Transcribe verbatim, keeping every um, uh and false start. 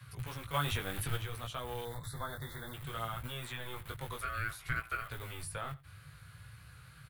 Uporządkowanie zieleni, co będzie oznaczało usuwanie tej zieleni, która nie jest zielenią do pogodzenia z tego miejsca.